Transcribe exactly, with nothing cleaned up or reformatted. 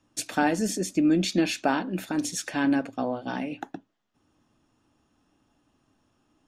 des Preises ist die Münchner Spaten-Franziskaner-Brauerei.